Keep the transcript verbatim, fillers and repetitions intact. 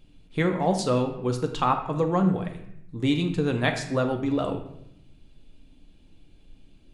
Here also was the top of the runway, leading to the next level below.